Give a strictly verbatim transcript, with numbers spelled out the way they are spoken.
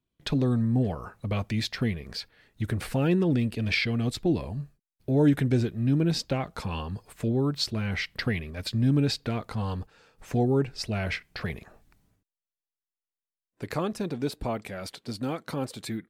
To learn more about these trainings, you can find the link in the show notes below, or you can visit numinous.com forward slash training. That's numinous.com forward slash training. The content of this podcast does not constitute